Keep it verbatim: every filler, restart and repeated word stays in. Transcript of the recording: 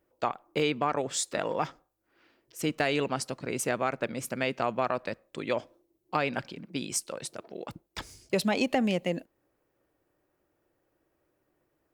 mutta ei varustella sitä ilmastokriisiä varten, mistä meitä on varoitettu jo ainakin viisitoista vuotta. Jos mä itse mietin